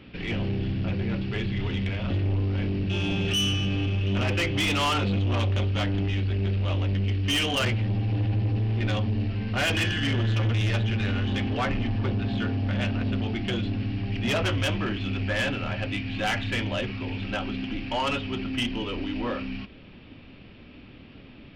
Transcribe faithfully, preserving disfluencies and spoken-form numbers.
You know, I think that's basically what you can ask for, right? And I think being honest as well comes back to music as well. Like if you feel like, you know, I had an interview with somebody yesterday and they're saying, why did you quit this certain band? And I said, well, because the other members of the band and I had the exact same life goals, and that was to be honest with the people that we were.